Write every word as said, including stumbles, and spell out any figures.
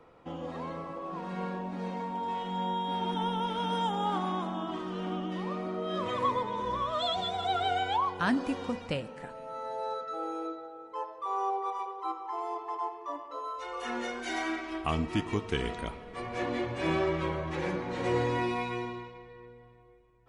Anticoteca. Anticoteca.